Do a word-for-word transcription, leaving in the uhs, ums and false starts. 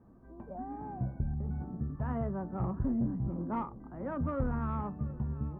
誰だかわかりませんが、ありがとうございます。